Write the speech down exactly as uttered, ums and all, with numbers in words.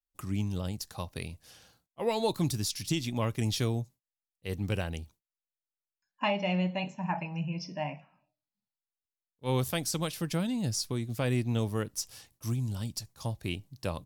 Greenlight Copy. A warm welcome to the Strategic Marketing Show, Aidan Bidani. Hi David, thanks for having me here today. Well, thanks so much for joining us. Well, you can find Aidan over at greenlight copy dot